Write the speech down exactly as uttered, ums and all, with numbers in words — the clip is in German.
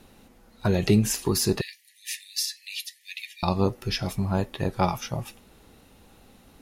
Allerdings wusste der Kurfürst nichts über die wahre Beschaffenheit der Grafschaft.